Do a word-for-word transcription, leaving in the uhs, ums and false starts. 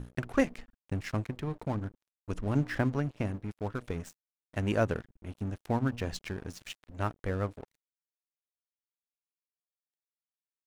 and quick!" then shrunk into a corner, with one trembling hand before her face, and the other making the former gesture as if she could not bear a voice.